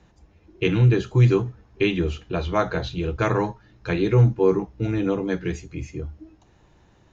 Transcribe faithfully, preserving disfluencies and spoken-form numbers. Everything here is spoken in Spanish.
En un descuido, ellos, las vacas y el carro cayeron por un enorme precipicio.